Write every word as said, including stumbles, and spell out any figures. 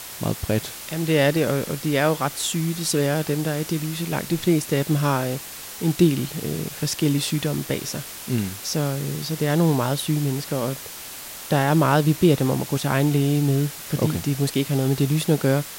meget bredt. Jamen det er det, og, og de er jo ret syge desværre, dem der er i dialyse. Langt de fleste af dem har øh, en del øh, forskellige sygdomme bag sig. Mm. Så, øh, så det er nogle meget syge mennesker, og der er meget, vi beder dem om at gå til egen læge med, fordi okay. de måske ikke har noget med dialysen at gøre.